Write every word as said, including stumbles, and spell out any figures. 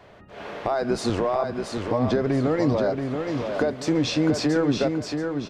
Hi, this is Rob. This is Longevity Learning Lab. We've got two machines here. We've got here.